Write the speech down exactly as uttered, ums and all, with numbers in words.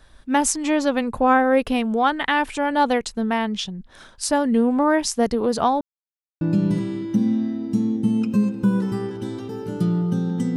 Messengers of inquiry came one after another to the mansion, so numerous that it was almost